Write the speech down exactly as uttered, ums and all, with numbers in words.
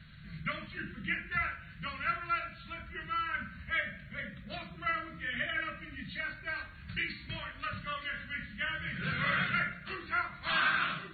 Don't you forget that. Don't ever let it slip your mind. Hey, hey, walk around with your head up and your chest out. Be smart. Let's go next week. You got me? Hey, who's out?